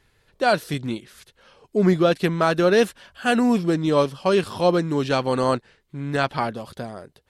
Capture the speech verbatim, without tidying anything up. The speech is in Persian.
درسی نیست. او میگوید که مدارس هنوز به نیازهای خواب نوجوانان نپرداختند.